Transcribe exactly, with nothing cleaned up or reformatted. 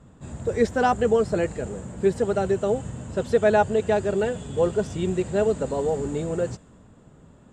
तो इस तरह आपने बॉल सेलेक्ट करना है। फिर से बता देता हूँ, सबसे पहले आपने क्या करना है, बॉल का सीम दिखना है, वो दबा हुआ नहीं होना चाहिए।